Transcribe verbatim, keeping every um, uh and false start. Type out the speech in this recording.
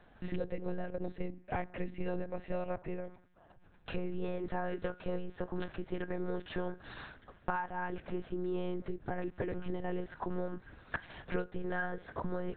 Si lo tengo largo, no sé, ha crecido demasiado rápido. Qué bien, ¿sabes? Yo que he visto como es que sirve mucho para el crecimiento y para el pelo en general, es como rutinas como de